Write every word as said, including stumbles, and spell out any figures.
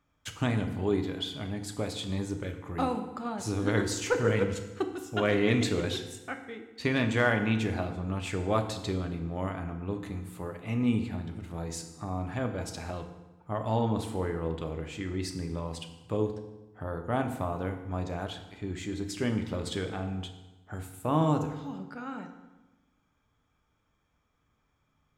To try and avoid it, our next question is about grief. Oh, God. This is a very strange way into it. Sorry. Tina and Jerry, I need your help. I'm not sure what to do anymore, and I'm looking for any kind of advice on how best to help our almost four-year-old daughter. She recently lost both her grandfather, my dad, who she was extremely close to, and her father. Oh, God.